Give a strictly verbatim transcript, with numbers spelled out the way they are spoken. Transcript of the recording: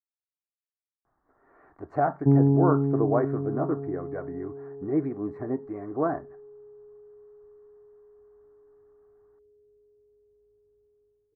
The tactic had worked for the wife of another P O W, Navy Lieutenant Dan Glenn.